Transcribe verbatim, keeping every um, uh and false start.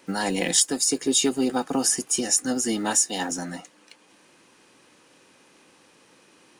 знали, что все ключевые вопросы тесно взаимосвязаны.